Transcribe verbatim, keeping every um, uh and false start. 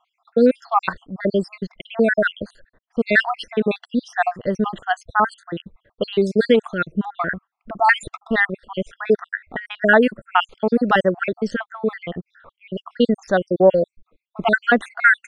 Clean cloth that is used anywhere else, so that which they make use of is much less costly, they use linen cloth more. The dyes prepare replace labor, and they value cloth only by the whiteness of the linen or the cleanness of the wool. Without much art,